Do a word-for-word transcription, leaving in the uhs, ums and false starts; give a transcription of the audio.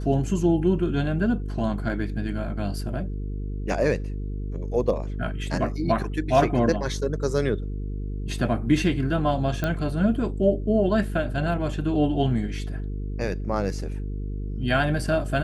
formsuz olduğu dönemde de puan kaybetmedi Galatasaray. Ya evet. O da var. Ya işte yani bak, iyi bak, kötü bir şekilde orada. maçlarını kazanıyordu. İşte bak bir şekilde ma- maçlarını kazanıyordu. O, o olay Fenerbahçe'de ol, olmuyor işte. Evet maalesef. Yani mesela Fener